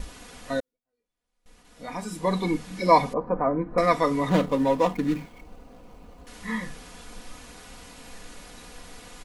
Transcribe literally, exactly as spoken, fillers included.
انا حاسس برضو ان انت لو هتقسط على مية سنة فالم... فالموضوع كبير.